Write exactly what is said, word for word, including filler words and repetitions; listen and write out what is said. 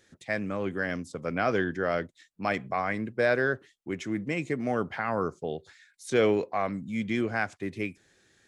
ten milligrams of another drug might bind better, which would make it more powerful. So um, you do have to take